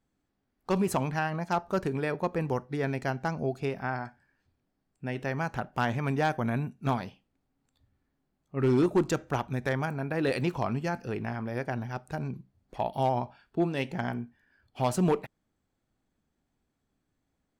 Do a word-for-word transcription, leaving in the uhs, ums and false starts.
ก็มีสองทางนะครับก็ถึงเร็วก็เป็นบทเรียนในการตั้ง โอ เค อาร์ ในไตรมาสถัดไปให้มันยากกว่านั้นหน่อยหรือคุณจะปรับในไตรมาสนั้นได้เลยอันนี้ขออนุญาตเอ่ยนามเลยแล้วกันนะครับท่านผอ.ผู้อำนวยการหอสมุด